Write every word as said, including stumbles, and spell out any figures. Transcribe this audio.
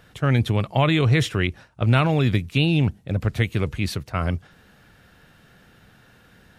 turn into an audio history of not only the game in a particular piece of time,